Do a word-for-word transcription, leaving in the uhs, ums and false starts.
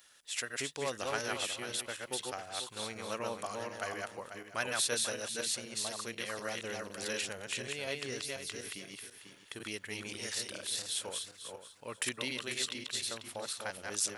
Strict people of the highly respected class, knowing little about him by report, might have said that the scene likely to err rather in the possession of too many ideas than to defeat, to be a dreamy atheist, or too deeply steeped in some false kind of visit.